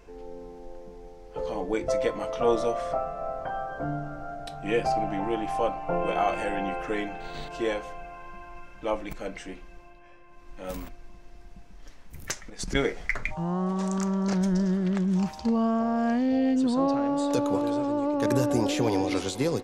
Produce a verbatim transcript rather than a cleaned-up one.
I can't wait to get my clothes off. Yeah, it's going to be really fun. We're out here in Ukraine, Kiev, lovely country. Um, let's do it. I'm flying. So sometimes. Так вот, когда ты ничего не можешь сделать,